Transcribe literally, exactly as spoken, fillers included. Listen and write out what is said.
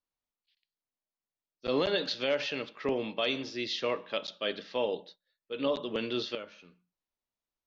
The Linux version of Chrome binds these shortcuts by default, but not the Windows version.